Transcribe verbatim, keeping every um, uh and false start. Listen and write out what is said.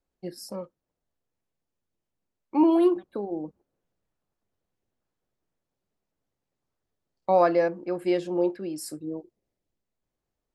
Isso. Muito. Olha, eu vejo muito isso, viu?